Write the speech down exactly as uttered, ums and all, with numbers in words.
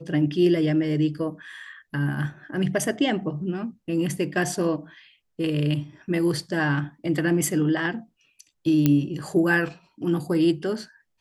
tranquila, ya me dedico a, a mis pasatiempos, ¿no? En este caso, eh, me gusta entrar a mi celular y jugar unos jueguitos